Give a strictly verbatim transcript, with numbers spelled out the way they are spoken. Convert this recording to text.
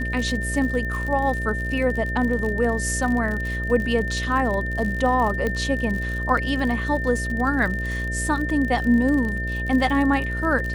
I should simply crawl for fear that under the wheels somewhere would be a child, a dog, a chicken, or even a helpless worm, something that moved and that I might hurt.